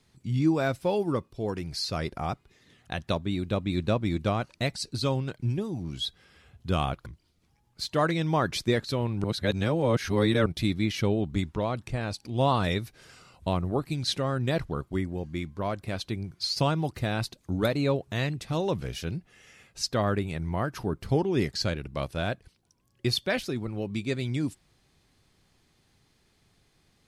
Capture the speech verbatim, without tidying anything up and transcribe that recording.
U F O reporting site up at w w w dot x zone news dot com. Starting in March, the X Zone T V show will be broadcast live on Working Star Network. We will be broadcasting simulcast radio and television starting in March. We're totally excited about that, especially when we'll be giving you